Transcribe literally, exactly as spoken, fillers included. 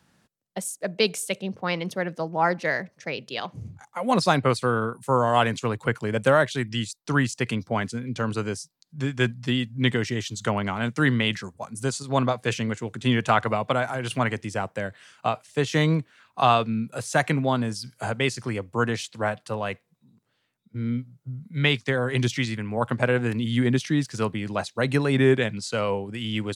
a, a big sticking point in sort of the larger trade deal. I want to signpost for for our audience really quickly that there are actually these three sticking points in, in terms of this the, the the negotiations going on, and three major ones. This is one about fishing, which we'll continue to talk about, but I, I just want to get these out there. Uh, fishing. Um, a second one is uh, basically a British threat to like make their industries even more competitive than E U industries because they'll be less regulated. And so the E U was